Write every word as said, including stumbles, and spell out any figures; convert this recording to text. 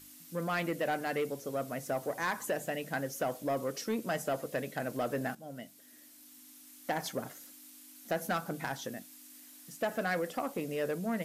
reminded that I'm not able to love myself or access any kind of self-love or treat myself with any kind of love in that moment. That's rough. That's not compassionate. Steph and I were talking the other morning.